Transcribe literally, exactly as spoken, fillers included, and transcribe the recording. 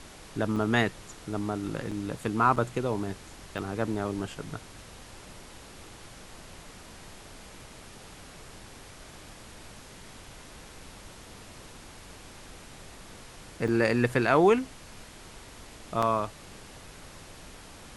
لما مات، لما ال... ال... في المعبد كده ومات. كان عجبني أوي المشهد ده. اللي, اللي في الأول. اه